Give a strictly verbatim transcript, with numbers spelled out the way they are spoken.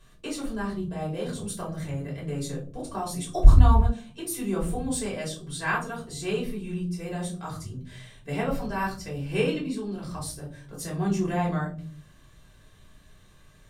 is er vandaag niet bij wegens omstandigheden en deze podcast is opgenomen in Studio Vondel C S op zaterdag zeven juli tweeduizend achttien. We hebben vandaag twee hele bijzondere gasten. Dat zijn Manju Rijmer